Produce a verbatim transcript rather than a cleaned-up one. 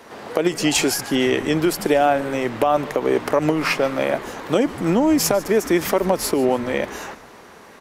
политические, индустриальные, банковые, промышленные, ну и, ну и соответственно, информационные.